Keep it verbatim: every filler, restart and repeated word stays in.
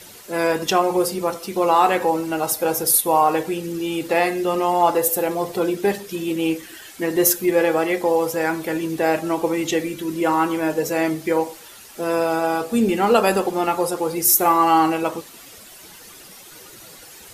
eh, diciamo così, particolare con la sfera sessuale, quindi tendono ad essere molto libertini nel descrivere varie cose anche all'interno, come dicevi tu, di anime, ad esempio. Eh, quindi non la vedo come una cosa così strana nella cultura.